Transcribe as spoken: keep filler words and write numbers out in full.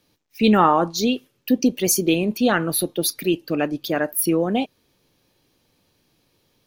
Fino a oggi, tutti i presidenti hanno sottoscritto la dichiarazione